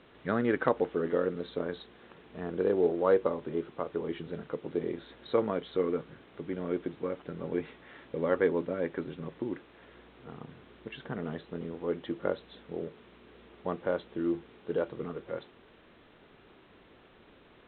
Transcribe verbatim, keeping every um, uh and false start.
You only need a couple for a garden this size, and they will wipe out the aphid populations in a couple days. So much so that there'll be no aphids left, and the, the larvae will die because there's no food, um, which is kind of nice. Then you avoid two pests. Well, one pest through the death of another pest.